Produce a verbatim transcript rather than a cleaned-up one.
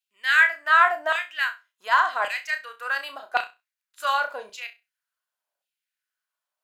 नाड नाड नाडला ह्या हाडाच्या दोतोरांनी म्हाका. चोर खंयचे.